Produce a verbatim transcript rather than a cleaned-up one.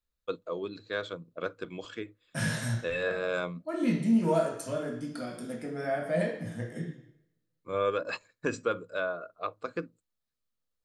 الأول كده عشان أرتب مخي. آم، قول لي اديني وقت وانا اديك وقت، لكن أنا فاهم. آه، لا، استنى. آه، أعتقد